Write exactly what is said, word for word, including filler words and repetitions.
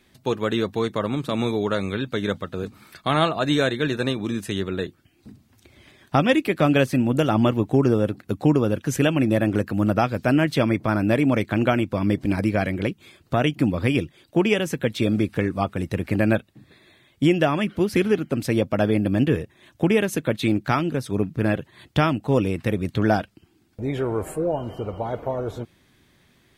Passport வடிவ புகைப்படமும் சமூக ஊடகங்களில் பகிரப்பட்டது. ஆனால் அதிகாரிகள் இதனை உறுதி செய்யவில்லை. அமெரிக்க காங்கிரசின் முதல் அமர்வு கூடுவதற்கு சில மணி நேரங்களுக்கு முன்னதாக தன்னாட்சி அமைப்பான நெறிமுறை கண்காணிப்பு அமைப்பின் அதிகாரங்களை பறிக்கும் வகையில் குடியரசுக் கட்சி எம்பிக்கள் வாக்களித்திருக்கின்றனர். இந்த அமைப்பு சீர்திருத்தம் செய்யப்பட வேண்டும் என்று குடியரசுக் கட்சியின் காங்கிரஸ் உறுப்பினர் டாம் கோலே தெரிவித்துள்ளார்.